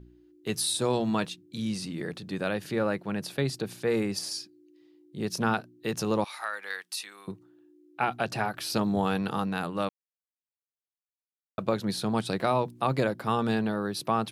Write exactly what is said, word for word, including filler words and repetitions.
it's so much easier to do that. I feel like when it's face-to-face, it's not, it's a little harder to a- attack someone on that level. It bugs me so much. Like, I'll, I'll get a comment or a response